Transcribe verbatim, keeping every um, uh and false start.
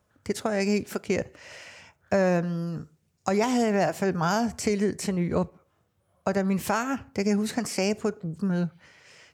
Det tror jeg ikke er helt forkert. Øhm, og jeg havde i hvert fald meget tillid til Nyrup. Og da min far, det kan jeg huske, han sagde på et gruppemøde,